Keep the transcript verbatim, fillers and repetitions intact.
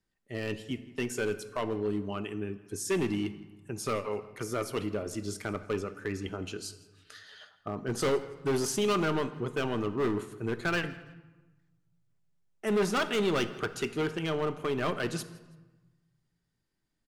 And he thinks that it's probably one in the vicinity. And so, because that's what he does, he just kind of plays up crazy hunches. Um, and so there's a scene on them on, with them on the roof, and they're kind of, and there's not any like particular thing I want to point out. I just,